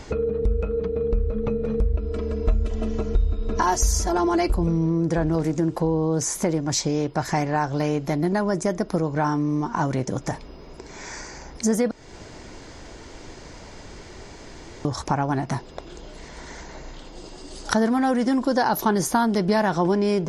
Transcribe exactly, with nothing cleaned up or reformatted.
السلام علیکم درنو اوریدونکو ستړي مشه په خیر راغلی د نن وجد پروګرام اوریدو ته زه خبرونه ده قدرمن اوریدونکو د افغانستان د بیا رغونې